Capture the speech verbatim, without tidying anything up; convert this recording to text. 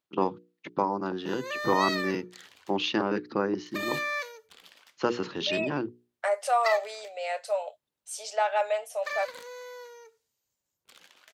Genre, tu pars en Algérie, tu peux ramener ton chien avec toi ici, non? Ça, ça serait génial. Attends, oui, mais attends. Si je la ramène sans toi...